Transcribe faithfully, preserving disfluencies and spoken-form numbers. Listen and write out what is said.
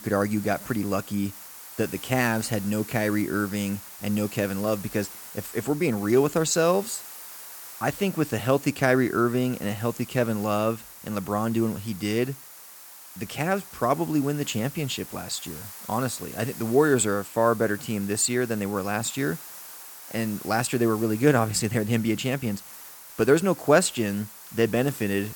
could argue got pretty lucky that the Cavs had no Kyrie Irving and no Kevin Love, because if, if we're being real with ourselves, I think with a healthy Kyrie Irving and a healthy Kevin Love and LeBron doing what he did, the Cavs probably win the championship last year, honestly. I think the Warriors are a far better team this year than they were last year. And last year they were really good, obviously. They were the N B A champions. But there's no question they benefited